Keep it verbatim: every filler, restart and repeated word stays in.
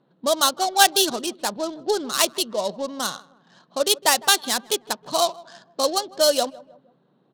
无嘛讲我你互你十分，阮嘛爱得五分嘛，互你台北城得十箍，无阮高雄